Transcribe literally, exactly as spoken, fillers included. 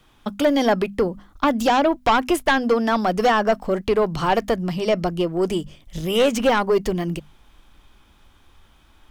ಮಕ್ಳನ್ನೆಲ್ಲ ಬಿಟ್ಟು ಅದ್ಯಾರೋ ಪಾಕಿಸ್ತಾನ್ದೋನ್ನ ಮದ್ವೆ ಆಗಕ್ ಹೊರ್ಟಿರೋ ಭಾರತದ್ ಮಹಿಳೆ ಬಗ್ಗೆ ಓದಿ ರೇಜ್ಗೆ ಆಗೋಯ್ತು ನನ್ಗೆ.